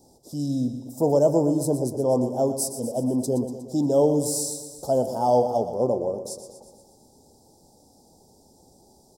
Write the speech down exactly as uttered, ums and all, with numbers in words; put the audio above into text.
He, for whatever reason, has been on the outs in Edmonton. He knows kind of how Alberta works.